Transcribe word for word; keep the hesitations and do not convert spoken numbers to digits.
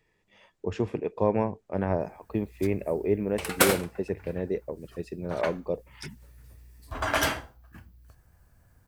واشوف الاقامه انا هقيم فين، او ايه المناسب ليا من حيث الفنادق او من حيث ان انا اجر.